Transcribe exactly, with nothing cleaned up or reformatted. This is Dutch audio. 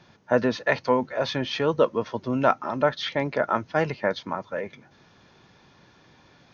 Het is echter ook essentieel dat we voldoende aandacht schenken aan veiligheidsmaatregelen.